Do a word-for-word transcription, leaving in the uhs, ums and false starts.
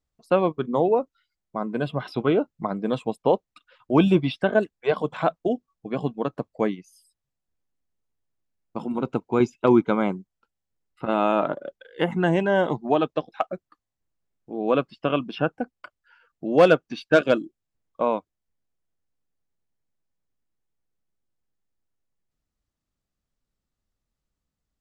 بسبب ان هو ما عندناش محسوبيه، ما عندناش واسطات، واللي بيشتغل بياخد حقه وبياخد مرتب كويس، بياخد مرتب كويس قوي كمان. فاحنا هنا ولا بتاخد حقك، ولا بتشتغل بشهادتك، ولا بتشتغل. اه.